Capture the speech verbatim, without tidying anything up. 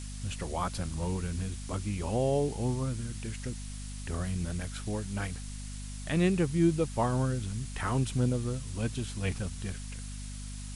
Mister Watson rode in his buggy all over their district during the next fortnight, and interviewed the farmers and townsmen of the legislative district.